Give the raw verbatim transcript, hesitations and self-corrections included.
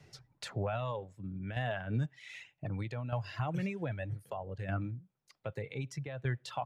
twelve men, and we don't know how many women who followed him, but they ate together, talked